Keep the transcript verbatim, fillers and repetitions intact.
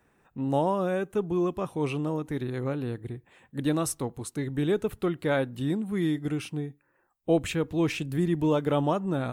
Но это было похоже на лотерею Аллегри, где на сто пустых билетов только один выигрышный. Общая площадь двери была громадная,